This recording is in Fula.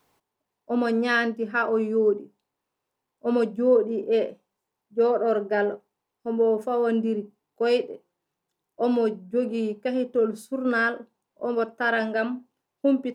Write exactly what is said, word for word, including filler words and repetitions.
Omo nyandi ha o yoɗi, omo joɗi e joɗorgal homo fawodiri koyɗe, omo jogi kahitol surnal omo tara ngam humpita.